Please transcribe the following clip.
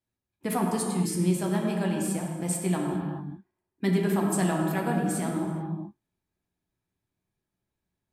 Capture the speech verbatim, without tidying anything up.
Det fantes tusenvis av dem i Galicia, vest i landet, men de befant seg langt fra Galicia nå.